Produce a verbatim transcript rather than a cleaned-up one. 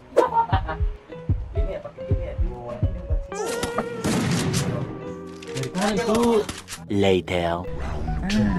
Ini ya pakai ini ya. Dua ini buat. Dari mana itu? Later.